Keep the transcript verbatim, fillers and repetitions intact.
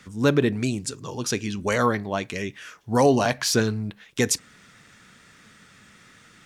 limited means, though. It looks like he's wearing like a Rolex and gets